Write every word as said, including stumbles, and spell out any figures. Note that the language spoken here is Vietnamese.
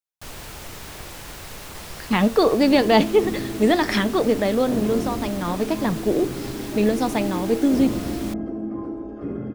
Kháng cự cái việc đấy. Mình rất là kháng cự việc đấy luôn. Mình luôn so sánh nó với cách làm cũ. Mình luôn so sánh nó với tư duy